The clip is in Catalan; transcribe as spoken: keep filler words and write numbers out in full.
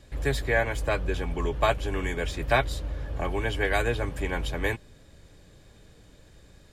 Projectes que han estat desenvolupats en universitats, algunes vegades amb finançament